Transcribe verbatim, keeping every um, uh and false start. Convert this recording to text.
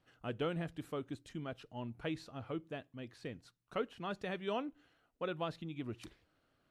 I don't have to focus too much on pace. I hope that makes sense. Coach, nice to have you on. What advice can you give Richard?